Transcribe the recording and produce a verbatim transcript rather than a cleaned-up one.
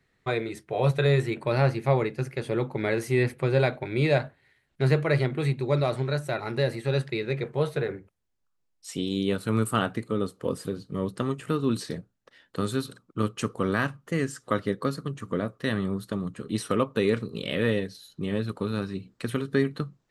de mis postres y cosas así favoritas que suelo comer así después de la comida. No sé, por ejemplo, si tú cuando vas a un restaurante así sueles pedir de qué postre. Sí, yo soy muy fanático de los postres. Me gusta mucho lo dulce. Entonces, los chocolates, cualquier cosa con chocolate a mí me gusta mucho. Y suelo pedir nieves, nieves o cosas así. ¿Qué sueles pedir tú?